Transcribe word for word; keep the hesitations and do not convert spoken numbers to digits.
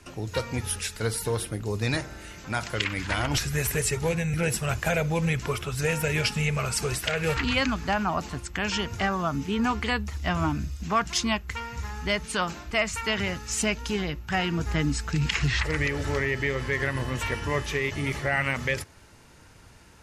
utakmicu četrdeset osme godine na Kalemegdanu. šezdeset treće godine igrali smo na Karaburnu i pošto Zvezda još nije imala svoj stadion. I jednog dana otac kaže, evo vam vinograd, evo vam voćnjak, deco, testere, sekire, pravimo tenisko igralište. Prvi ugovor je bio dve gramofonske ploče i hrana bez...